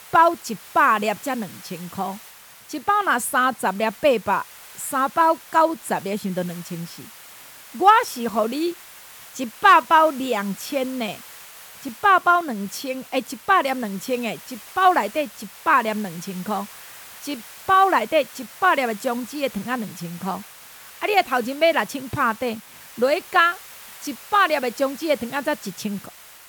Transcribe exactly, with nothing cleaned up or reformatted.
包一百粒才两千块，一包若三十粒八百，三包九十粒想到两千四。我是互你一百包两千呢，一百包两千，诶，一百粒两千诶，一包内底一百粒两千块，一包内底一百粒的姜子的糖仔两千块。啊，你诶头前买六千拍底，落去加一百粒的姜子的糖仔才一千块，